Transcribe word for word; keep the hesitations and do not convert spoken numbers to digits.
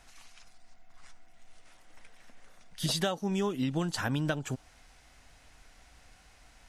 기시다 후미오 일본 자민당 총